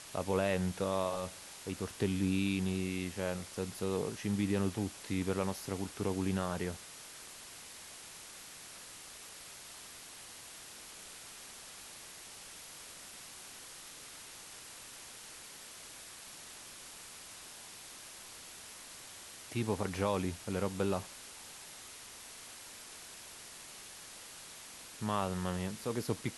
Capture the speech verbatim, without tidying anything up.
la polenta, i tortellini, cioè nel senso ci invidiano tutti per la nostra cultura culinaria. Tipo fagioli, quelle robe là. Mamma mia, so che sono piccoli.